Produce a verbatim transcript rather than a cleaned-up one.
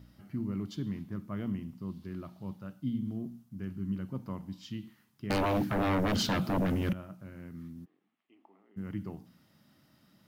più velocemente al pagamento della quota I M U del duemilaquattordici che aveva versato in maniera ehm, ridotta.